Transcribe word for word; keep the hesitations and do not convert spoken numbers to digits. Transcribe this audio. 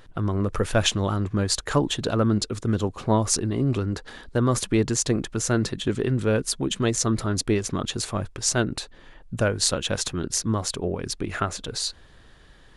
Among the professional and most cultured element of the middle class in England, there must be a distinct percentage of inverts, which may sometimes be as much as five percent, though such estimates must always be hazardous.